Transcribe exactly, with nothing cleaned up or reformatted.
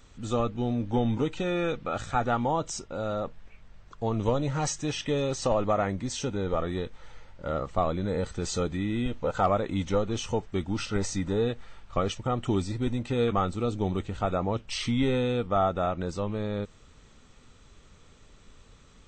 زادبوم گمرک خدمات عنوانی هستش که سوال برانگیز شده برای فعالین اقتصادی. خبر ایجادش خب به گوش رسیده. خواهش میکنم توضیح بدین که منظور از گمرک خدمات چیه و در نظام